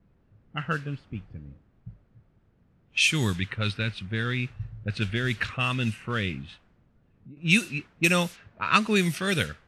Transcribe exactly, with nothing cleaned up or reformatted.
I heard them speak to me. Sure, because that's very that's a very common phrase. You you know, I'll go even further.